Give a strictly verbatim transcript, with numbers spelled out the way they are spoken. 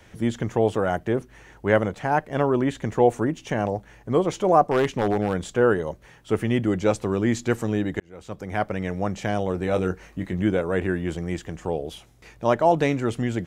These controls are active. We have an attack and a release control for each channel, and those are still operational when we're in stereo. So if you need to adjust the release differently because you have something happening in one channel or the other, you can do that right here using these controls. Now, like all dangerous music